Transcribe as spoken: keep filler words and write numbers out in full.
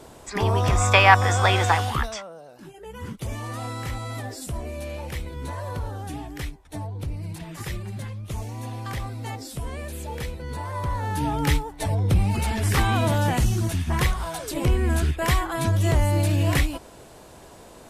It means we can stay up as late as I want.